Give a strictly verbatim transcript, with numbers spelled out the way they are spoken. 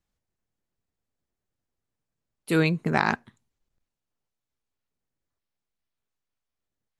doing that.